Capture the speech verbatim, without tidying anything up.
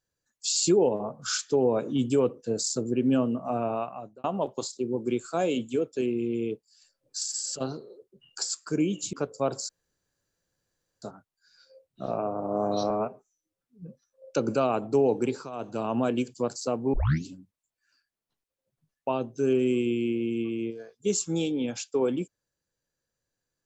Все, что идет со времен Адама, после его греха, идет и со, к скрытию Творца. Тогда до греха Адама лик Творца был виден. Под... Есть мнение, что лик